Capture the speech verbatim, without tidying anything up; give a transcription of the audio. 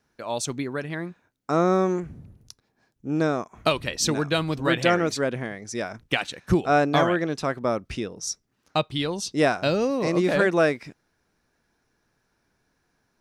also be a red herring? Um, no. Okay, so no. we're done with red we're herrings. We're done with red herrings, yeah. Gotcha, cool. Uh, now All we're right. going to talk about peels. Appeals? Yeah. Oh, And okay. you've heard, like,